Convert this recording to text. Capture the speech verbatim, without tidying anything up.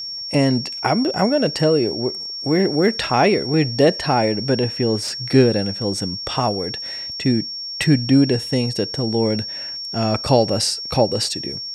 And I'm I'm gonna tell you, we're, we're we're tired. We're dead tired, but it feels good and it feels empowered to to do the things that the Lord uh, called us called us to do.